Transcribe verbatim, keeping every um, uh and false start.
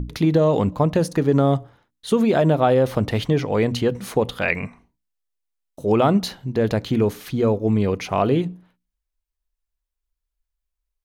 Mitglieder und Contestgewinner sowie eine Reihe von technisch orientierten Vorträgen. Roland, Delta Kilo vier Romeo Charlie,